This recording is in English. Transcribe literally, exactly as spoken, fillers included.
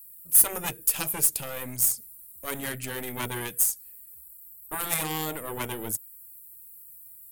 some of the toughest times on your journey, whether it's early on or whether it was